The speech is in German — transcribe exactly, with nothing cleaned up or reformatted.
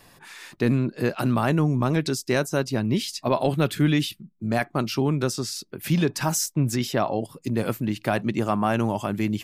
Denn äh, an Meinungen mangelt es derzeit ja nicht. Aber auch natürlich merkt man schon, dass es viele tasten sich ja auch in der Öffentlichkeit mit ihrer Meinung auch ein wenig